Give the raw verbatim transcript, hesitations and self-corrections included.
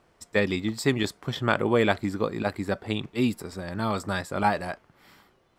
It's deadly. Did you see him just push him out of the way like he's got like he's a paint beast or something? That was nice. I like that.